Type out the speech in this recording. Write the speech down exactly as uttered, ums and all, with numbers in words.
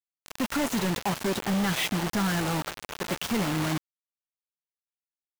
The President offered a national dialogue, but the killing went